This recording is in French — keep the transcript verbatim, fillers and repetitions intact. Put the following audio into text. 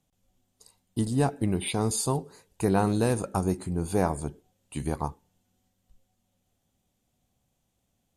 Il y a une chanson qu'elle enlève avec une verve, tu verras.